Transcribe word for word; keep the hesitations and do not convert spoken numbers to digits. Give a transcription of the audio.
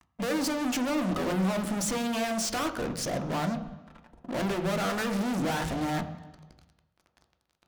"There's old Jerome going home from seeing Anne Stockard," said one. "Wonder what on earth he's laughing at."